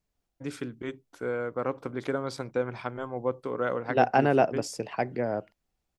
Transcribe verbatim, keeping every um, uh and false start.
دي في البيت، آه، جربت قبل كده مثلا تعمل حمام وبط وراق والحاجات لا دي انا في لا، البيت؟ بس الحاجه